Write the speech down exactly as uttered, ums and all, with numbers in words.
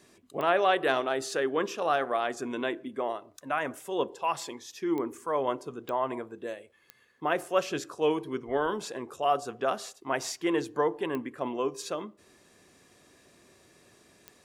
When I lie down, I say, when shall I arise and the night be gone? And I am full of tossings to and fro unto the dawning of the day. My flesh is clothed with worms and clods of dust. My skin is broken and become loathsome.